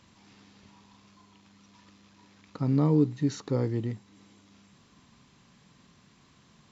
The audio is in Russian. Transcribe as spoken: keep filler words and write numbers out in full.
каналы дискавери